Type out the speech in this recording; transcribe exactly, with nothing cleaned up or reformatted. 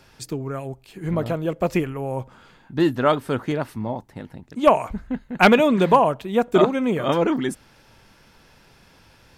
historia och hur mm. man kan hjälpa till och bidrag för giraffmat helt enkelt. Ja, Nej, men underbart. Jätterolig ja, nyhet. Ja, vad roligt.